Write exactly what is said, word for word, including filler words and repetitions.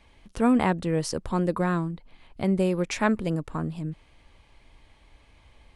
thrown Abderus upon the ground, and they were trampling upon him.